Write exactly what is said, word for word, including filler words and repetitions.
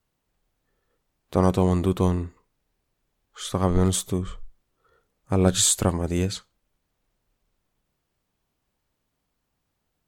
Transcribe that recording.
των ατόμων τούτων στο αγαπημένο τους, αλλά και στους τραυματίες.